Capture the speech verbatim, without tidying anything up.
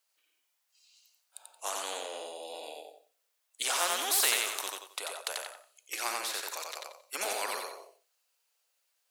あのー、違反の制服ってあったやん。違反の制服あった。今もあるだろ。